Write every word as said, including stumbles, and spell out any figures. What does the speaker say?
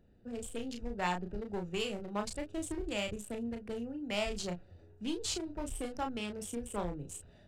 O recém-divulgado pelo governo mostra que as mulheres ainda ganham em média vinte e um por cento a menos que os homens.